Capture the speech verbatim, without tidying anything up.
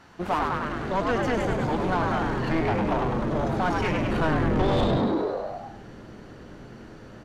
无法，我对这次投票很感动，我发现很多